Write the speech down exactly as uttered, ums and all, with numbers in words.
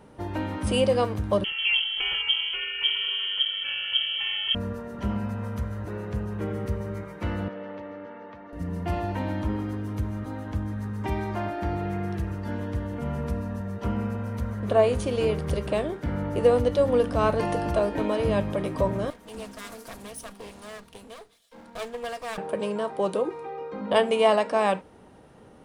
சீரகம் ஒரு dry chilli எடுத்திருக்கேன். இதை வந்துட்டு உங்களுக்கு காரத்துக்கு தகுந்த மாதிரி ஆட் பண்ணிக்கோங்க. நீங்கள் காரம் கம்மியாக சாப்பிடுவீங்க அப்படின்னா ரெண்டு மிளகாய் ஆட் பண்ணிங்கன்னா போதும். ரெண்டு ஏலக்காய் ஆட்